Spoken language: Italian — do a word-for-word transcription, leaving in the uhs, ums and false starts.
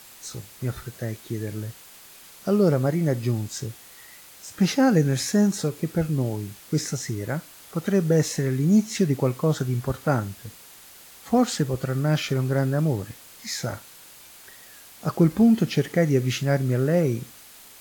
mi affrettai a chiederle. Allora Marina aggiunse: speciale nel senso che per noi questa sera potrebbe essere l'inizio di qualcosa di importante. Forse potrà nascere un grande amore, chissà. A quel punto cercai di avvicinarmi a lei